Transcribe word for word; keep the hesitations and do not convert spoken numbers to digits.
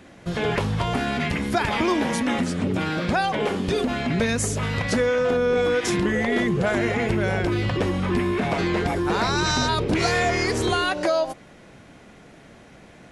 Fat blues music. How do you misjudge me, baby? I